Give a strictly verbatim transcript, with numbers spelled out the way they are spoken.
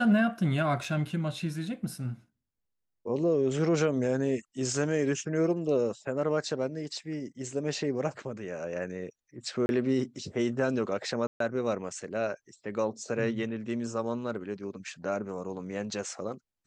Sen ne yaptın ya? Akşamki maçı izleyecek misin? Vallahi Özgür Hocam yani izlemeyi düşünüyorum da Fenerbahçe bende hiçbir izleme şeyi bırakmadı ya. Yani hiç böyle bir heyecan yok. Akşama derbi var mesela. İşte Galatasaray'a Hmm. yenildiğimiz zamanlar bile diyordum işte derbi var oğlum yeneceğiz falan.